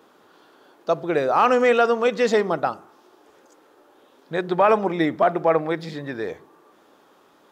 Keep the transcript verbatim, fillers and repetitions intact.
தப்பு கிடையாது. ஆணுமே இல்லாத முயற்சியே செய்ய மாட்டான். நேற்று பாலமுரளி பாட்டு பாட முயற்சி செஞ்சது